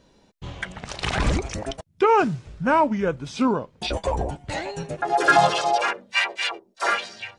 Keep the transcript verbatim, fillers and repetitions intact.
Done! Now we add the syrup.